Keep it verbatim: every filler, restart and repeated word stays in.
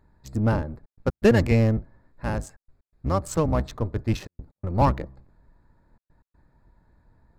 demand, but then again has not so much competition on the market.